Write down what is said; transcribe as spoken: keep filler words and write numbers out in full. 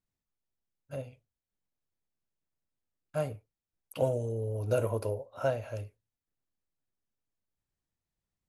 はい。はい。おー、なるほど。はいはい。